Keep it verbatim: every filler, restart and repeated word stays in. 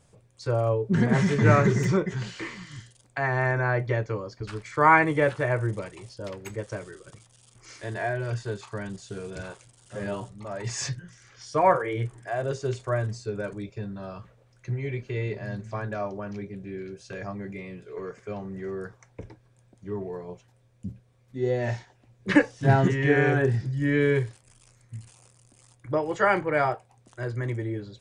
So message us and uh, get to us because we're trying to get to everybody. So we'll get to everybody. And add us as friends so that fail. Oh, nice. Sorry. Add us as friends so that we can uh, communicate and find out when we can do, say, Hunger Games or film your your world. Yeah. Sounds yeah, good. Yeah. But we'll try and put out as many videos as